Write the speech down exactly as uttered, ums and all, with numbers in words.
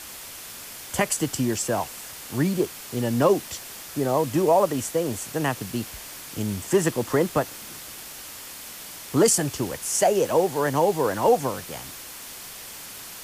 Text it to yourself. Read it in a note. You know, do all of these things. It doesn't have to be in physical print, but listen to it. Say it over and over and over again.